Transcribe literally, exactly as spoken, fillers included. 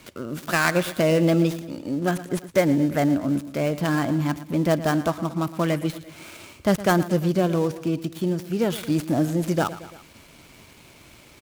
Frage stellen, nämlich was ist denn, wenn uns Delta im Herbst, Winter dann doch nochmal voll erwischt, das Ganze wieder losgeht, die Kinos wieder schließen, also sind Sie da